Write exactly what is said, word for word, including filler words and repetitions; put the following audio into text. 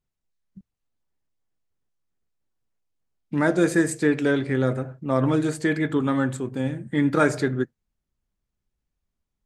मैं तो ऐसे स्टेट लेवल खेला था, नॉर्मल जो स्टेट के टूर्नामेंट्स होते हैं, इंट्रा स्टेट भी।